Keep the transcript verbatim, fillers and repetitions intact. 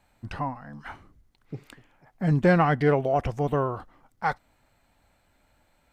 time. And then I did a lot of other